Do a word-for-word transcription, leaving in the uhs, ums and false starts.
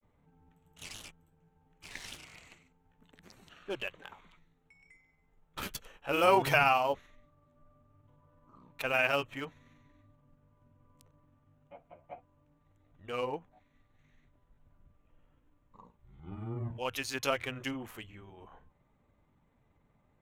You're dead now. Hello, cow. Can I help you? No? What is it I can do for you?